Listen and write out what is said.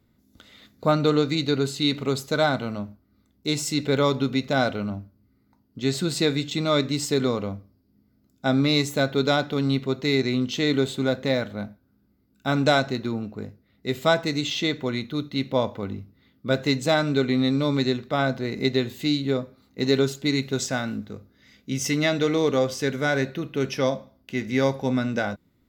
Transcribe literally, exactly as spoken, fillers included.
Quando lo videro si prostrarono, essi però dubitarono. Gesù si avvicinò e disse loro: A me è stato dato ogni potere in cielo e sulla terra. Andate dunque e fate discepoli tutti i popoli, battezzandoli nel nome del Padre e del Figlio e dello Spirito Santo, insegnando loro a osservare tutto ciò che vi ho comandato.